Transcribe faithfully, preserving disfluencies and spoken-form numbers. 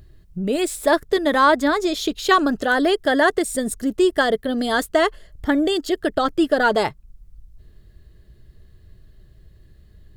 में सख्त नराज आं जे शिक्षा मंत्रालय कला ते संस्कृति कार्यक्रमें आस्तै फंडें च कटौती करा दा ऐ।